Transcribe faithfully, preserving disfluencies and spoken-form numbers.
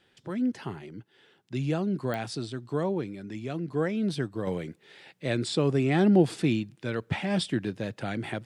Springtime, the young grasses are growing and the young grains are growing. And so the animal feed that are pastured at that time have